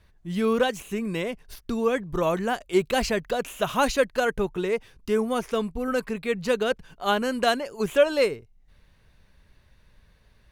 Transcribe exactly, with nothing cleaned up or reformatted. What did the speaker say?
युवराज सिंगने स्टुअर्ट ब्रॉडला एका षटकात सहा षटकार ठोकले तेव्हा संपूर्ण क्रिकेट जगत आनंदाने उसळले.